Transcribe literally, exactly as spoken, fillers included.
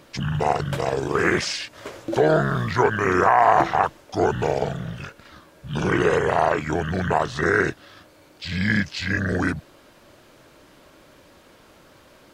Mannalis, donjone ahakkonong, mulera yonunaze, teaching with